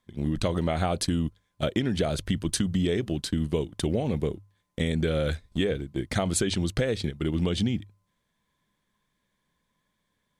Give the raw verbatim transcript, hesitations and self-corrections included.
We were talking about how to uh, energize people to be able to vote, to want to vote. And, uh, yeah, the, the conversation was passionate, but it was much needed.